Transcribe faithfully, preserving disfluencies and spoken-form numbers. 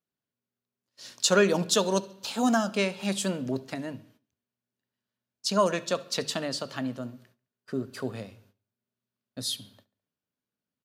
저를 영적으로 태어나게 해준 모태는 제가 어릴 적 제천에서 다니던 그 교회였습니다.